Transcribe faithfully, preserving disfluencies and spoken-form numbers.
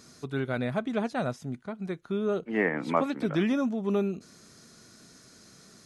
들 간에 합의를 하지 않았습니까? 근데 그 예, 십 퍼센트 맞습니다. 늘리는 부분은